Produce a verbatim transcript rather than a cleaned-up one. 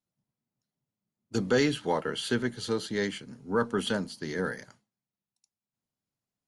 The Bayswater Civic Association represents the area.